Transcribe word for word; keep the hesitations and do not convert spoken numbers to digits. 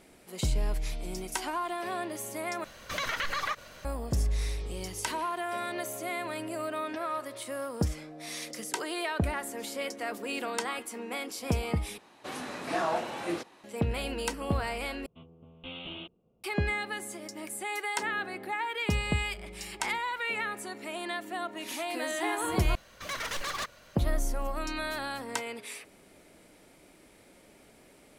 The shelf, and it's hard to understand. Yeah, it's hard to understand when you don't know the truth. Cause we all got some shit that we don't like to mention. No. They made me who I am. Can never sit back, say that I regret it. Every ounce of pain I felt became a lesson. Just a woman.